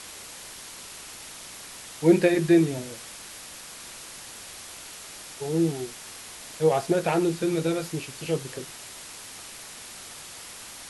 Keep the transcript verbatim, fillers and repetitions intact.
وانت ايه الدنيا؟ اوه. اوعى، سمعت عنه الفيلم ده بس مش شفتوش قبل كده.